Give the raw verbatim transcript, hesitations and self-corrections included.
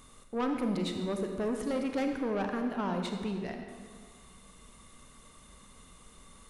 One condition was that both Lady Glencora and I should be there.